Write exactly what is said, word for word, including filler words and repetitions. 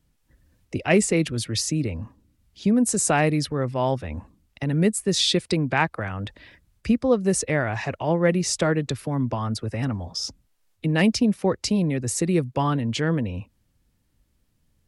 The Ice Age was receding, human societies were evolving, and amidst this shifting background, people of this era had already started to form bonds with animals. In nineteen fourteen, near the city of Bonn in Germany,